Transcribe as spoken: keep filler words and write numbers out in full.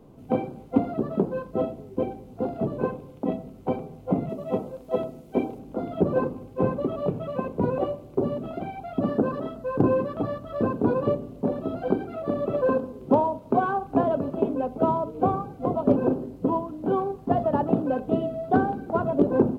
Bonsoir, belle origine, comment vous? Vous nous faites la mine, dites-moi qu'avez-vous?